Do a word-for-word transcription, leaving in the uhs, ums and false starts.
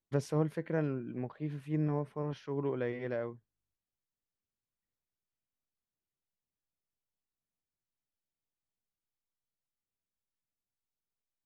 بس هو الفكرة المخيفة فيه ان هو فرص شغله قليلة اوي.